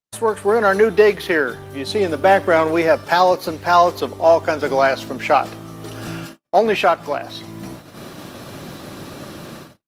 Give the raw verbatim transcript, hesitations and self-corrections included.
Works. We're in our new digs here. You see in the background we have pallets and pallets of all kinds of glass from Schott. Only Schott glass.